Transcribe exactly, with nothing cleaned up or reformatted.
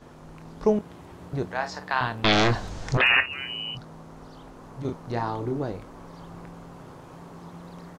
พรุ่งหยุดราชการหยุดยาวด้วย